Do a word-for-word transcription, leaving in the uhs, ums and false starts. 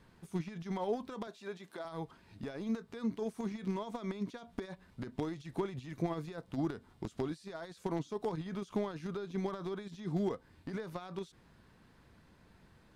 fugir de uma outra batida de carro e ainda tentou fugir novamente a pé, depois de colidir com a viatura. Os policiais foram socorridos com a ajuda de moradores de rua e levados